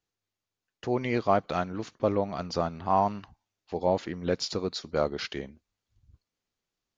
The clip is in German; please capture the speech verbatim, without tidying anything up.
Toni reibt einen Luftballon an seinen Haaren, worauf ihm letztere zu Berge stehen.